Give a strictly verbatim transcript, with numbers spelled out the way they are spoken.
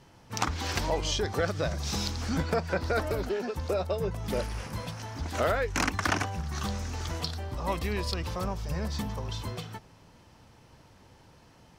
Oh shit, grab that. What the hell is that? Alright. Oh dude, it's like Final Fantasy posters.